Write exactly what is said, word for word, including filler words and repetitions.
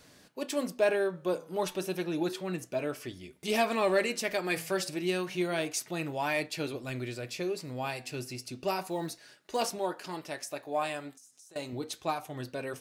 Which one's better, but more specifically, which one is better for you? If you haven't already, check out my first video. Here I explain why I chose what languages I chose and why I chose these two platforms, plus more context like why I'm saying which platform is better